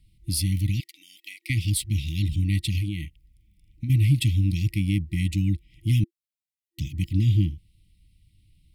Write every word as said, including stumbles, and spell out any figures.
زیورات موقع کے حسب حال ہونے چاہیے۔ میں نہیں چاہوں گا کہ یہ بے جوڑ یا مطابق نہ ہوں۔